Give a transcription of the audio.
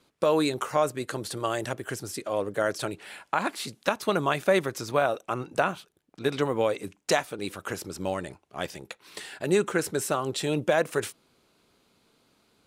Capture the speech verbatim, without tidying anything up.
Bowie and Crosby comes to mind. Happy Christmas to you all. Regards, Tony. I actually, that's one of my favourites as well. And that Little Drummer Boy is definitely for Christmas morning, I think. A new Christmas song tune, Bedford